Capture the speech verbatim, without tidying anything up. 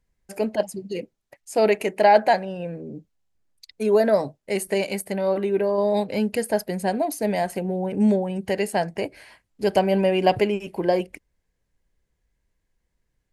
Contar sobre, sobre qué tratan y, y bueno, este, este nuevo libro en que estás pensando se me hace muy, muy interesante. Yo también me vi la película y